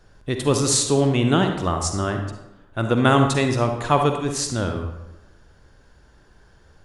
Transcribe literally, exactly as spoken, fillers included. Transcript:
It was a stormy night last night, and the mountains are covered with snow.